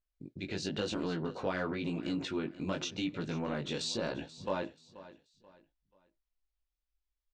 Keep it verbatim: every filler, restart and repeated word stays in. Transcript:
because it doesn't really require reading into it much deeper than what I just said. But